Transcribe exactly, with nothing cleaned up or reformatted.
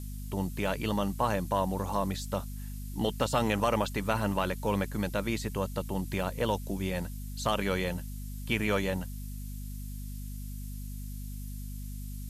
tuntia ilman pahempaa murhaamista, mutta sangen varmasti vähän vaille kolmekymmentäviisituhatta tuntia elokuvien, sarjojen, kirjojen,